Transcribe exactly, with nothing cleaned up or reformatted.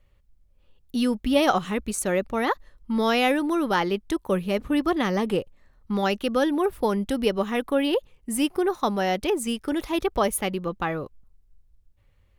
U P আই অহাৰ পিছৰে পৰা মই আৰু মোৰ ৱালেটটো কঢ়িয়াই ফুৰিব নালাগে। মই কেৱল মোৰ ফোনটো ব্যৱহাৰ কৰিয়েই যিকোনো সময়তে যিকোনো ঠাইতে পইচা দিব পাৰোঁ।